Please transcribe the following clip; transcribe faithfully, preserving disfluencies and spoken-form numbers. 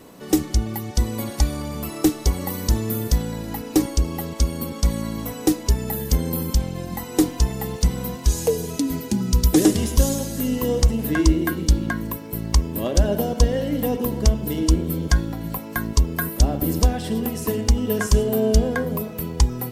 Cabisbaixo e sem direção,